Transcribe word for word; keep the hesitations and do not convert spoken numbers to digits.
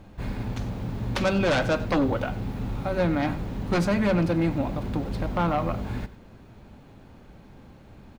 มันเหลือจะตูดอ่ะเข้าใจไหมคือไส้เดือนมันจะมีหัวกับตูดใช่ป่ะแล้วแบบ